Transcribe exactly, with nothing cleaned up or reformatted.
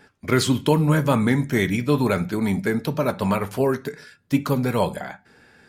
resultó nuevamente herido durante un intento para tomar Fort Ticonderoga.